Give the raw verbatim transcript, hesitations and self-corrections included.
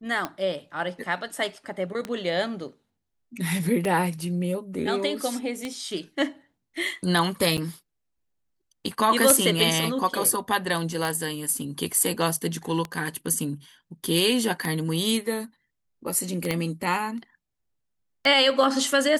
Não, é. A hora que acaba de sair, que fica até borbulhando, É verdade, meu não tem como Deus. resistir. Não tem. E qual E que você, assim pensou é, no qual que é o quê? seu padrão de lasanha assim? O que que você gosta de colocar, tipo assim, o queijo, a carne moída, gosta de incrementar? É, eu gosto de fazer